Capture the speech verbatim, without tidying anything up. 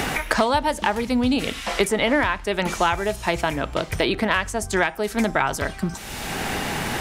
Colab has everything we need. It's an interactive and collaborative Python notebook that you can access directly from the browser.